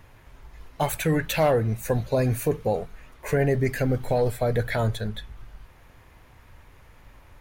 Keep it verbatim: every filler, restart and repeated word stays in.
After retiring from playing football, Crenny became a qualified accountant.